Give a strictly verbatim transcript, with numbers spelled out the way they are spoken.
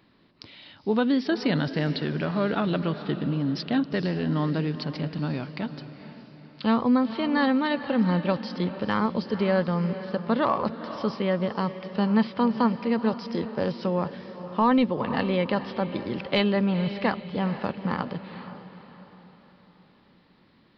Och vad visar senaste en tur då? Har alla brottstyper minskat eller är det någon där utsattheten har ökat? Ja, om man ser närmare på de här brottstyperna och studerar dem separat så ser vi att för nästan samtliga brottstyper så har nivåerna legat stabilt eller minskat jämfört med